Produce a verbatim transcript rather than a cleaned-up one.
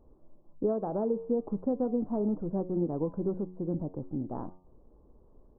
이어 나발리 씨의 구체적인 사인을 조사 중이라고 교도소 측은 밝혔습니다.